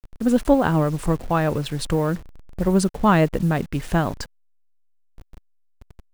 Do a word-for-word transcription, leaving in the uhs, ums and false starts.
It was a full hour before quiet was restored, but it was a quiet that might be felt.